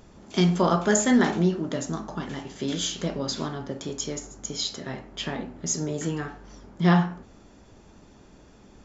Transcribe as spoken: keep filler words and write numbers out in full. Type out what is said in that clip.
And for a person like me who does not quite like fish, that was one of the tastiest dish that I tried. It's amazing ah ya